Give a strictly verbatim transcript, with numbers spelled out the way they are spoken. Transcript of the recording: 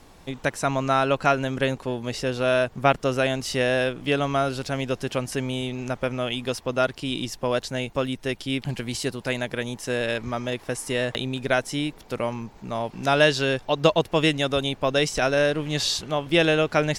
I tak samo na lokalnym rynku myślę, że warto zająć się wieloma rzeczami dotyczącymi na pewno i gospodarki, i społecznej polityki. Oczywiście tutaj na granicy mamy kwestię imigracji, którą no, należy od, do, odpowiednio do niej podejść, ale również no, wiele lokalnych